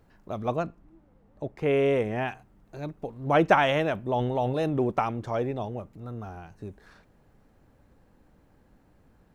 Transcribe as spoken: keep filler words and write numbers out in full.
แบบเราก็โอเคอย่างเงี้ยงั้นไว้ใจให้แบบลองลองเล่นดูตามช้อยที่น้องแบบนั่นมาคือ